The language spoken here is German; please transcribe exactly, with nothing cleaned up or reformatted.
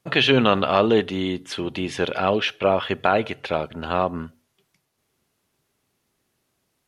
Dankeschön an alle, die zu dieser Aussprache beigetragen haben.